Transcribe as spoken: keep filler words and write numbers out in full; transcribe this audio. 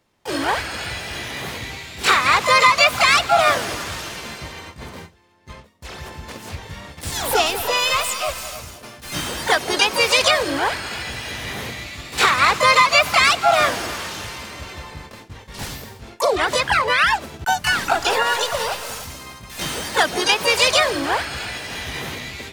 ハートラブサイクロン。先生らしく特別授業よ。ハートラブサイクロン。色気パナイお手本を見て。特別授業よ。